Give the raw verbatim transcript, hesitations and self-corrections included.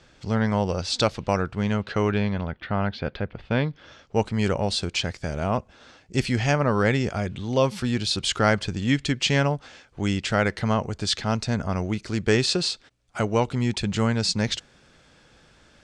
learning all the stuff about Arduino coding and electronics, that type of thing. Welcome you to also check that out. If you haven't already, I'd love for you to subscribe to the YouTube channel. We try to come out with this content on a weekly basis. I welcome you to join us next week.